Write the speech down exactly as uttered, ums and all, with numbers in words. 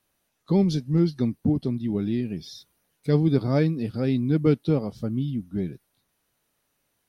Komzet em eus gant paotr diwallerez. Kavout a raent e rae nebeutoc'h ar familhoù gwelet.